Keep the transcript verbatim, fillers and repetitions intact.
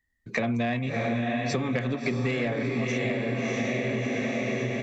الكلام ده يعني، بس هم بياخدوه بجدية يعني في مصر.